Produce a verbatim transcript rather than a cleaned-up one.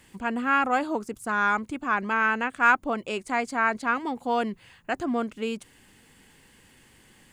สองพันห้าร้อยหกสิบสามที่ผ่านมานะคะพลเอกชัยชาญช้างมงคลรัฐมนตรี